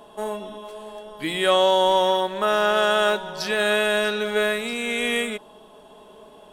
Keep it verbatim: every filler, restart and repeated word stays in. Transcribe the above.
قیامت جلوه‌ای